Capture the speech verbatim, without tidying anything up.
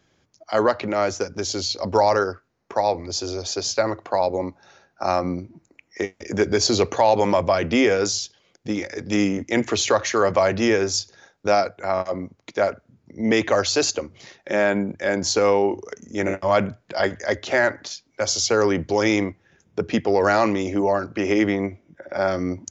I recognize that this is a broader problem. This is a systemic problem. Um, it, it, this is a problem of ideas, the the infrastructure of ideas that um, that make our system, and and so you know I I, I can't necessarily blame the people around me who aren't behaving um,